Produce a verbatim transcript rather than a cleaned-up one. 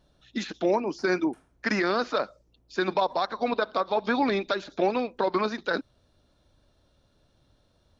expondo, sendo criança, sendo babaca, como o deputado Valdo Virgulino, está expondo problemas internos.